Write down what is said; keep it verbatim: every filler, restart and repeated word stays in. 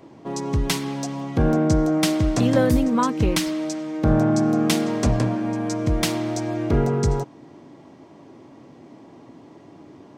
E-learning market.